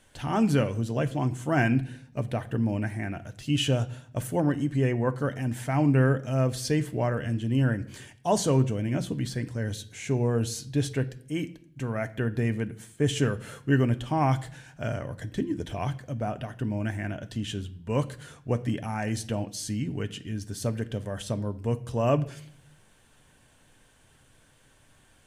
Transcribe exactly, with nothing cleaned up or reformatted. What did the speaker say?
Tanzo, who's a lifelong friend of Doctor Mona Hanna-Attisha, a former E P A worker and founder of Safe Water Engineering. Also joining us will be Saint Clair Shores District eight Director David Fisher. We're going to talk, uh, or continue the talk, about Doctor Mona Hanna-Attisha's book, What the Eyes Don't See, which is the subject of our summer book club.